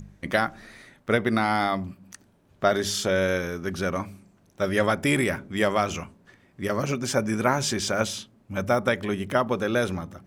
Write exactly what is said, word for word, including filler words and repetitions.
Πρέπει να πάρεις, ε, δεν ξέρω, τα διαβατήρια, διαβάζω. Διαβάζω τις αντιδράσεις σας μετά τα εκλογικά αποτελέσματα.